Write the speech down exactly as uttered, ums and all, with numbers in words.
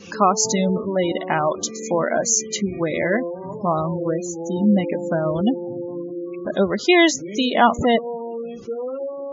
costume laid out for us to wear, along with the megaphone. But over here's the outfit.